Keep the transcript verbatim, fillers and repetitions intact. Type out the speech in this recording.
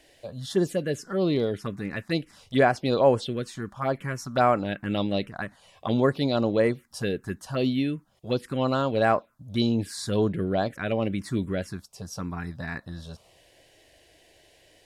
You should have said this earlier or something. I think you asked me, like, oh, so what's your podcast about? And, I, and I'm like, I, I'm working on a way to, to tell you what's going on without being so direct. I don't want to be too aggressive to somebody that is just